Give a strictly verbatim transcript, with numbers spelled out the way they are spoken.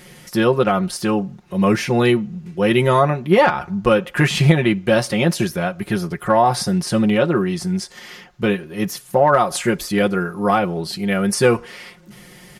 still that I'm still emotionally waiting on? Yeah, but Christianity best answers that because of the cross and so many other reasons, but it, it's far outstrips the other rivals, you know, and so